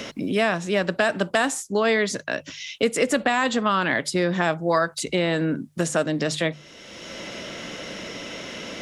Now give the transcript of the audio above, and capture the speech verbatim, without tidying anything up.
Yes. Yeah. The be- the best lawyers, uh, it's, it's a badge of honor to have worked in the Southern District.